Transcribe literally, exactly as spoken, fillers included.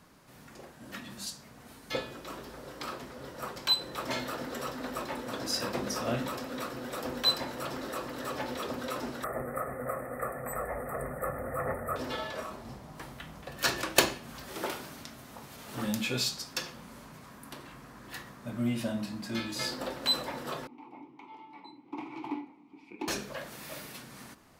Just the second side. And just a grease vent into this.